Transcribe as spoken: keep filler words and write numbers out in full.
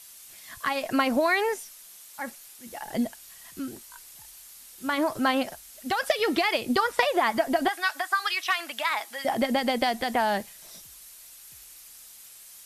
I my horns are uh, my my. Don't say you get it. Don't say that. That's not that's not what you're trying to get. The the the the the. the